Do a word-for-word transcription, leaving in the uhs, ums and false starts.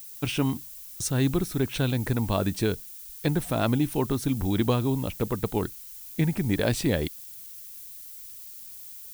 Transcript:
വർഷം സൈബർ സുരക്ഷാ ലംഘനം ബാധിച്ച് എന്റെ ഫാമിലി ഫോട്ടോസിൽ ഭൂരിഭാഗവും നഷ്ടപ്പെട്ടപ്പോൾ എനിക്ക് നിരാശയായി.